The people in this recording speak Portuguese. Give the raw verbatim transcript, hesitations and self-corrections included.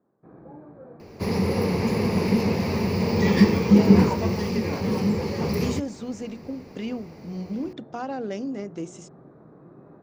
E Jesus, ele cumpriu muito para além, né, desses